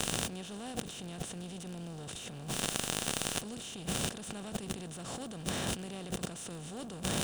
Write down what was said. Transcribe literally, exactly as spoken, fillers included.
не желая подчиняться невидимому ловчему. Лучи, красноватые перед заходом, ныряли по косой в воду